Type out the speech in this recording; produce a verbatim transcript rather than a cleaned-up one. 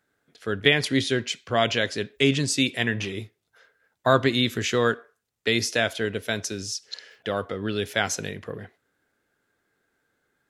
for advanced research projects at Agency Energy, ARPA-E for short, based after Defense's DARPA. Really fascinating program.